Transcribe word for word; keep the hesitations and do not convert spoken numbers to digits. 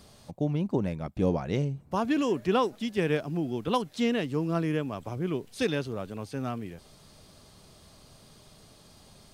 ကိုမင်းကိုနိုင်ကပြောပါတယ်။ဘာဖြစ်လို့ဒီလောက်ကြီးကျယ်တဲ့အမှုကိုဒီလောက်ကျင်းတဲ့ရုံးကားလေးထဲမှာဘာဖြစ်လို့စစ်လဲဆိုတာကျွန်တော်စဉ်းစားမိတယ်။